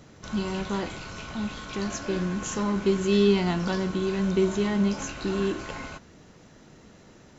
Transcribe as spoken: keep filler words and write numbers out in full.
Yeah, but I've just been so busy and I'm gonna be even busier next week.